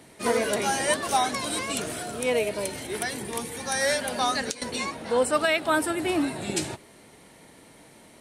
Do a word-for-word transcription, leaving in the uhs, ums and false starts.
ये रहेगा भाई, ये भाई दो सौ का एक, पाँच सौ की तीन, दो सौ का एक, पाँच सौ की तीन।